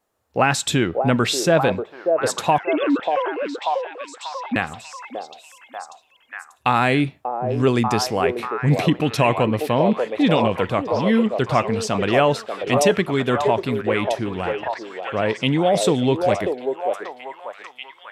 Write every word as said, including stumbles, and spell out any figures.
Last two. Last Number two. seven Number seven is talk now. I really dislike when people talk on the phone. You don't know if they're talking to you, they're talking to somebody else, and typically they're talking way too loud, right? And you also look like a